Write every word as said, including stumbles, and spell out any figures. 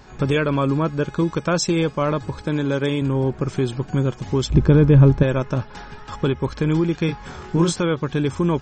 په دې اړه معلومات درکو. که تاسو یې په اړه پوښتنې لرئ نو پر فیسبوک مې درته پوسټ لیکلی دی، هلته یې راته خپلې پوښتنې ولیکئ. وروسته به په ټلیفون